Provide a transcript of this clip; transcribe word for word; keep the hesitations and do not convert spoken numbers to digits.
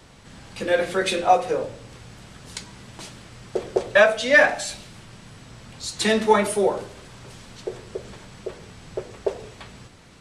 Kinetic friction uphill. F G X is ten point four.